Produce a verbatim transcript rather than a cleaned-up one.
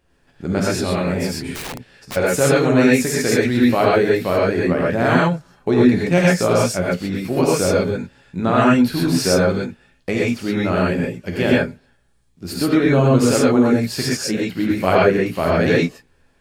The message is on answer machine. That's seven one eight, six eight three, five eight five eight right now, or you can text us at three four seven, nine two seven, eight three nine eight. Again, the studio number is seven one eight, six eight three, five eight five eight.